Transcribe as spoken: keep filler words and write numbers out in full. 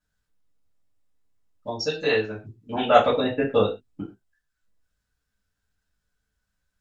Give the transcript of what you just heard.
Com certeza. Não dá para conhecer todos.